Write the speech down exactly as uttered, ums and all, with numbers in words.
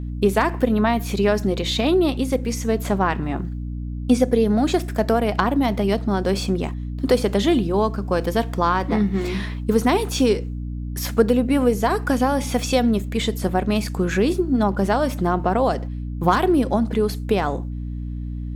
Изаак принимает серьезные решения и записывается в армию. Из-за преимуществ, которые армия дает молодой семье. Ну, то есть это жилье какое-то, зарплата. Mm-hmm. И вы знаете, свободолюбивый Зак, казалось, совсем не впишется в армейскую жизнь, но оказалось наоборот. В армии он преуспел.